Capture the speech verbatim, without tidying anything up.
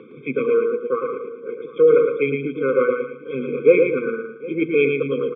people there is a perfect. Like to store that same two terabytes in a data center, you'd be paying something like